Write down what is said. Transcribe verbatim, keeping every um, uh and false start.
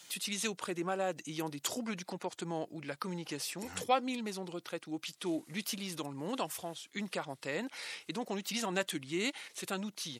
est utilisé auprès des malades ayant des troubles du comportement ou de la communication. trois mille maisons de retraite ou hôpitaux l'utilisent dans le monde, en France une quarantaine. Et donc on l'utilise en atelier. C'est un outil